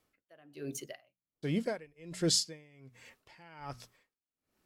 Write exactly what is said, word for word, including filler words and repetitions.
that I'm doing today. So you've had an interesting path